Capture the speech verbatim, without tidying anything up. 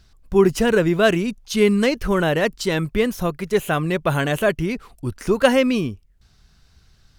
पुढच्या रविवारी चेन्नईत होणाऱ्या चॅम्पियन्स हॉकीचे सामने पाहण्यासाठी उत्सुक आहे मी.